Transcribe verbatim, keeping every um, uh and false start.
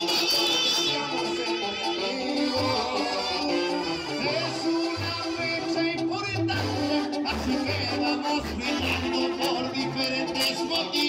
Así que vamos brindando por diferentes motivos.